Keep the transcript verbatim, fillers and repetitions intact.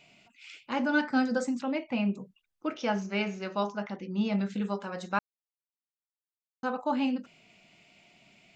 Aí a dona Cândida se intrometendo, porque às vezes eu volto da academia, meu filho voltava de bike, estava correndo.